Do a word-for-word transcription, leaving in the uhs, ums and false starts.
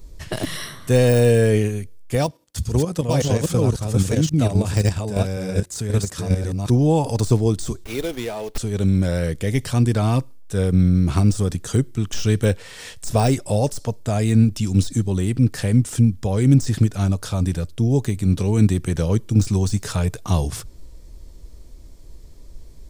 Der Gerd Bruder, der Chef der Firma, hat zu ihrer Kandidatur oder sowohl zu ihr wie auch zu ihrem äh, Gegenkandidat ähm, Hans-Rudi Köppel geschrieben: Zwei Ortsparteien, die ums Überleben kämpfen, bäumen sich mit einer Kandidatur gegen drohende Bedeutungslosigkeit auf.